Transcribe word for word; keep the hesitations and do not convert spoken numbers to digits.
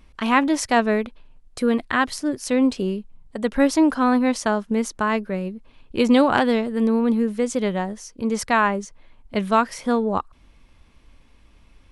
I have discovered, to an absolute certainty, that the person calling herself Miss Bygrave is no other than the woman who visited us, in disguise, at Vauxhall Walk.